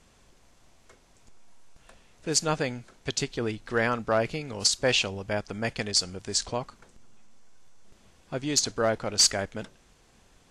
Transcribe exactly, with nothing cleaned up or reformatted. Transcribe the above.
There's nothing particularly groundbreaking or special about the mechanism of this clock. I've used a Brocotte escapement